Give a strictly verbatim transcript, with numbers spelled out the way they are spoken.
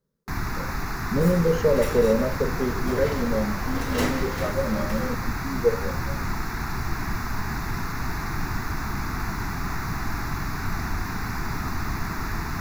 Non indossò la corona perché i re di Monti non indossavano mai più vergogna.